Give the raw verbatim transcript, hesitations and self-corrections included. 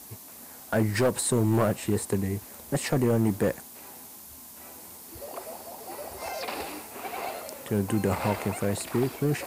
I dropped so much yesterday. Let's try the only bet. Gonna do the Hawk and Fire Spirit push.